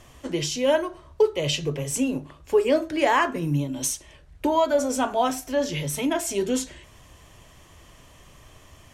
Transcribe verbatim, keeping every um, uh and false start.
Deste ano, o teste do pezinho foi ampliado em Minas. Todas as amostras de recém-nascidos